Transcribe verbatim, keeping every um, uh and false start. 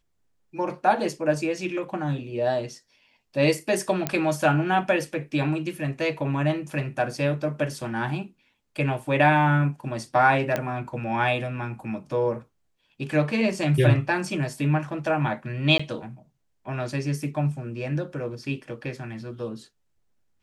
mortales, por así decirlo, con habilidades. Entonces, pues como que mostraron una perspectiva muy diferente de cómo era enfrentarse a otro personaje que no fuera como Spider-Man, como Iron Man, como Thor. Y creo que se Ya. enfrentan, si no estoy mal, contra Magneto. O no sé si estoy confundiendo, pero sí, creo que son esos dos.